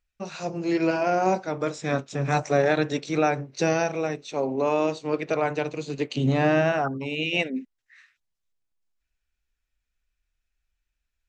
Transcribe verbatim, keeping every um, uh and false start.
Alhamdulillah, kabar sehat-sehat lah ya, rezeki lancar lah insya Allah. Semoga kita lancar terus rezekinya, amin.